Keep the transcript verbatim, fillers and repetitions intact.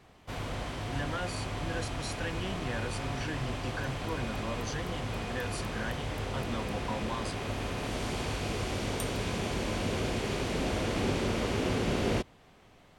Для нас нераспространение, разоружение и контроль над вооружениями являются гранями одного алмаза.